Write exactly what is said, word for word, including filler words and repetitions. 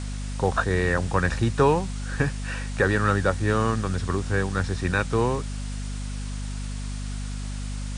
coge a un conejito que había en una habitación donde se produce un asesinato